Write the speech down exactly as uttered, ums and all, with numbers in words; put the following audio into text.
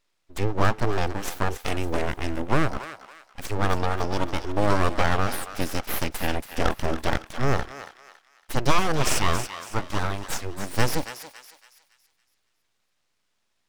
Do welcome members from anywhere in the world. If you want to learn a little bit more about us, visit satanic delta dot com. Today on the show, we're going to revisit